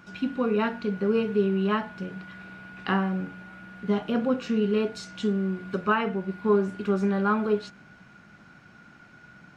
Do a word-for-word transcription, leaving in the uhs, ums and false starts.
people reacted the way they reacted, um, they're able to relate to the Bible because it was in a language